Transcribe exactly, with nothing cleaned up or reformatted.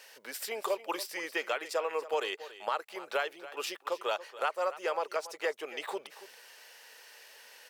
বিশৃঙ্খল পরিস্থিতিতে গাড়ি চালানোর পরে মার্কিন ড্রাইভিং প্রশিক্ষকরা রাতারাতি আমার কাছ থেকে একজন নিখুঁত